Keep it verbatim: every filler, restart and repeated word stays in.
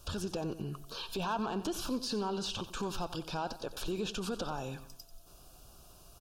Präsidenten. Wir haben ein dysfunktionales Strukturfabrikat der Pflegestufe drei.